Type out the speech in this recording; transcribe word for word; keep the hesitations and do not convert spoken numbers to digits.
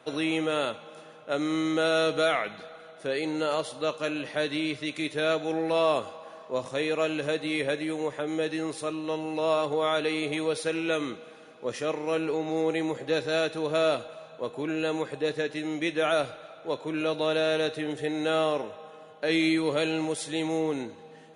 عظيما. أما بعد، فإن أصدق الحديث كتاب الله، وخير الهدي هدي محمد صلى الله عليه وسلم، وشر الأمور محدثاتها، وكل محدثة بدعة، وكل ضلالة في النار. أيها المسلمون،